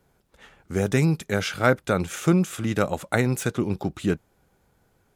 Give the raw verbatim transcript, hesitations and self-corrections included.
Wer denkt, er schreibt dann fünf Lieder auf einen Zettel und kopiert